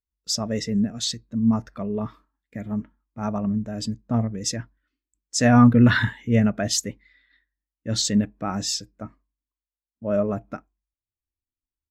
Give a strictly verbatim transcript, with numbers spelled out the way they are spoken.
Savi sinne olisi sitten matkalla, kerran päävalmentaja sinne tarvisi. Ja se on kyllä hieno pesti, jos sinne pääsisi. Että voi olla, että